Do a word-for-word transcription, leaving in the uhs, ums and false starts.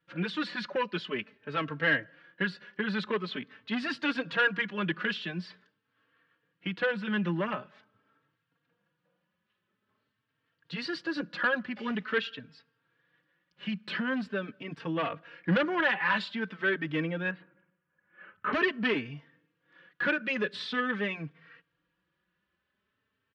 And this was his quote this week as I'm preparing. Here's, here's his quote this week. Jesus doesn't turn people into Christians. He turns them into love. Jesus doesn't turn people into Christians. He turns them into love. Remember when I asked you at the very beginning of this? Could it be, could it be that serving